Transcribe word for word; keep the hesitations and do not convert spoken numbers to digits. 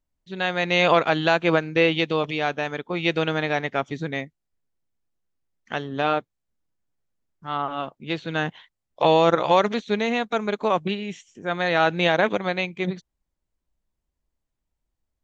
सुना है मैंने, और अल्लाह के बंदे, ये दो अभी याद आए मेरे को, ये दोनों मैंने गाने काफी सुने। अल्लाह। हाँ ये सुना है। और और भी सुने हैं पर मेरे को अभी इस समय याद नहीं आ रहा है, पर मैंने इनके भी।